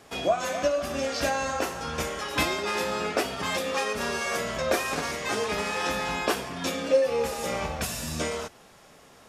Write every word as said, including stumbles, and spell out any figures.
Wonder Vision.